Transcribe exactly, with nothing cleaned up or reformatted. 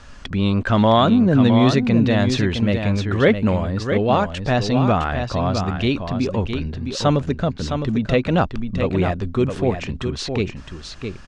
Being come on, Being and come the music on, and dancers and making dancers a great making noise, a great the watch noise, passing the watch by passing caused by the gate to be opened, and some of the company to be taken up, but we had the good fortune to escape.